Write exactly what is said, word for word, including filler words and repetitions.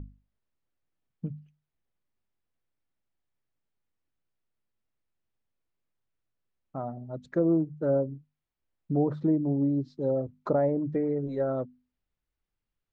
हाँ, आजकल mostly movies crime पे या